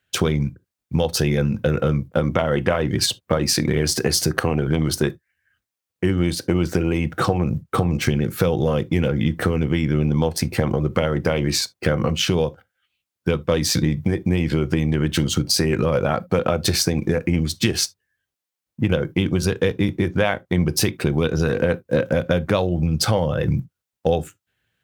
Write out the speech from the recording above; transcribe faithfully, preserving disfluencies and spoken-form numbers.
between Motti and, and and Barry Davies, basically, as as to kind of it was the it was it was the lead comment, commentary, and it felt like, you know, you kind of either in the Motti camp or the Barry Davies camp. I'm sure that basically n- neither of the individuals would see it like that, but I just think that he was just, you know, it was a, it, it, that in particular was a, a, a golden time of